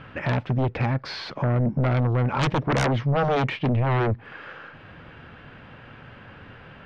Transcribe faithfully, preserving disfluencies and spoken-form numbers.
after the attacks on nine eleven. I think what I was really interested in hearing